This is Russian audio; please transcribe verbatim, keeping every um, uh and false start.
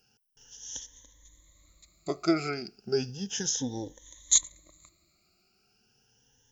покажи найди число